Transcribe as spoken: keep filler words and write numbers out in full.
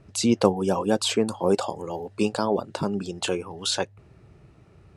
知道又一村海棠路邊間雲吞麵最好食